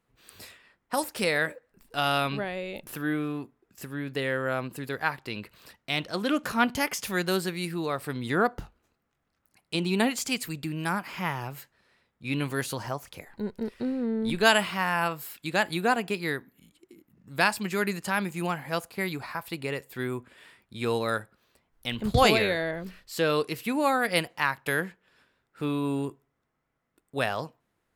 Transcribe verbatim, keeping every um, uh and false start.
healthcare um, right. through through their um, through their acting. And a little context for those of you who are from Europe. In the United States, we do not have universal healthcare. Mm-mm-mm. You gotta have you got you gotta get your vast majority of the time. If you want healthcare, you have to get it through your employer. employer. So if you are an actor who, well,